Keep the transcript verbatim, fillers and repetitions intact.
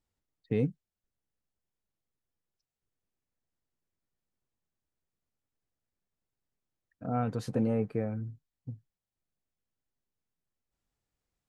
Sí, ah, entonces tenía que...